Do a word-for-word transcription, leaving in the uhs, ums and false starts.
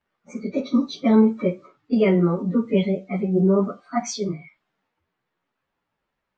Cette technique permettait également d'opérer avec des nombres fractionnaires.